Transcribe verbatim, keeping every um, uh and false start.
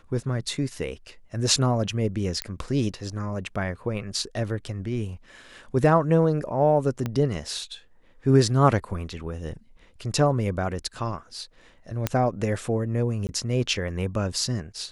with my toothache, and this knowledge may be as complete as knowledge by acquaintance ever can be, without knowing all that the dentist, who is not acquainted with it, can tell me about its cause, and without therefore knowing its nature in the above sense.